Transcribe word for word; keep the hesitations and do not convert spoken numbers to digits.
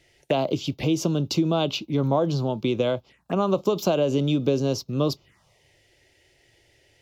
that if you pay someone too much, your margins won't be there. And on the flip side, as a new business, most